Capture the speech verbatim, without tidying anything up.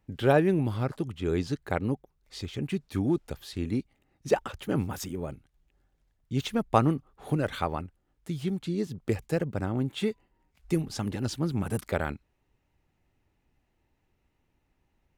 ڈرائیونگ مہارتک جٲیزٕ کرنک سیشن چھ تیُوت تفصیلی ز اتھ چھ مےٚ مزٕ یوان۔ یہ چھ مےٚ پنن ہنر ہاوان تہٕ یم چیز بہتر بناوٕنۍ چھ تم سمجھنس منٛز مدد کران۔